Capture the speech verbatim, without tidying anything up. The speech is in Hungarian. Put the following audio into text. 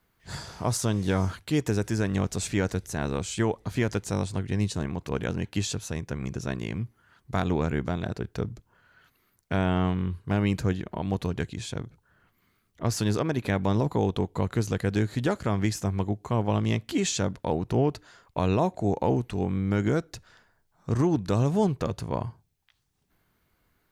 Azt mondja, kétezer-tizennyolcas Fiat ötszázas. Jó, a Fiat ötszázasnak ugye nincs nagy motorja, az még kisebb szerintem, mint az enyém. Bár lóerőben lehet, hogy több. Um, mert mint, hogy a motorja kisebb. Azt mondja, az Amerikában lakóautókkal közlekedők gyakran visznek magukkal valamilyen kisebb autót a lakóautó mögött rúddal vontatva.